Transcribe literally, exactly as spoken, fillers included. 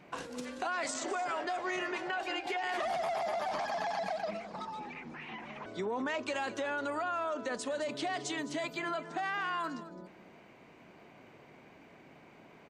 I swear I'll never eat a McNugget again! You won't make it out there on the road. That's where they catch you and take you to the pound.